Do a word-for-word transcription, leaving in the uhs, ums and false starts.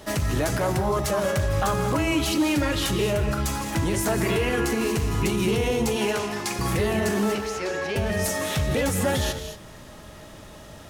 Для кого-то обычный ночлег, не согретый биением верных сердец, без защиты.